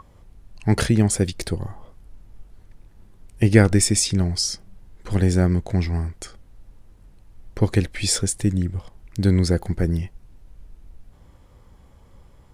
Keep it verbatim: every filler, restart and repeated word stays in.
en criant sa victoire, et garder ces silences pour les âmes conjointes, pour qu'elles puissent rester libres de nous accompagner.